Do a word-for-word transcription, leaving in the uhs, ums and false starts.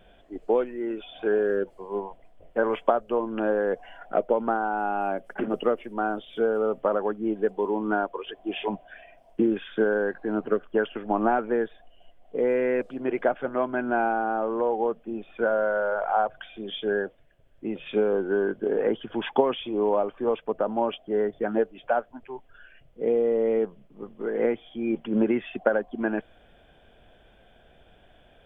οι πόλεις, ε, τέλος πάντων ε, ακόμα κτηνοτρόφιμα ε, παραγωγή δεν μπορούν να προσεγγίσουν τις ε, κτηνοτροφικές τους μονάδες. Ε, πλημμυρικά φαινόμενα λόγω της ε, αύξησης ε, της, ε, ε, έχει φουσκώσει ο Αλφιός ποταμός και έχει ανέβει η στάθμη του. Ε, έχει πλημμυρίσει παρακείμενες